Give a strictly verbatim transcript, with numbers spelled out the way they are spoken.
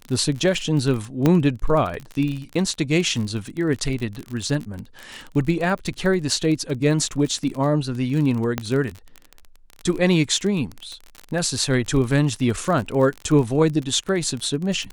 the suggestions of wounded pride, the instigations of irritated resentment, would be apt to carry the states against which the arms of the Union were exerted to any extremes necessary to avenge the affront or to avoid the disgrace of submission.